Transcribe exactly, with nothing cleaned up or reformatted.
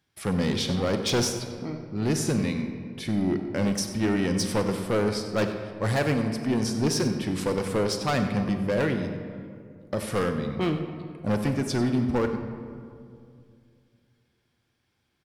formation, right? Just mm. listening to an experience for the first, like, or having an experience listened to for the first time can be very affirming. Mm. And I think that's a really important